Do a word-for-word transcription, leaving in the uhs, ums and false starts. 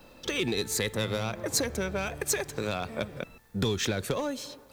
stehen et cetera et cetera et cetera. Durchschlag für euch.